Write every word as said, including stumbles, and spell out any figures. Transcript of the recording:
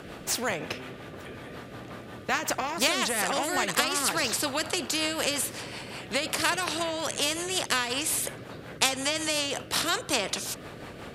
Ice rink. That's awesome, yes, Jen. Over oh my an gosh. ice rink. So what they do is they cut a hole in the ice, and then they pump it